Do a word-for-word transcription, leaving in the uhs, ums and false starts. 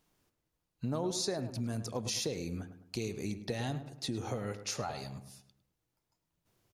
No sentiment of shame gave a damp to her triumph.